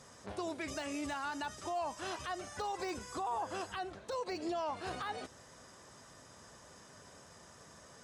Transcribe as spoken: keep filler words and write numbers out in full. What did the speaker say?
Tubig na hinahanap ko! Ang tubig ko! Ang tubig nyo! Ang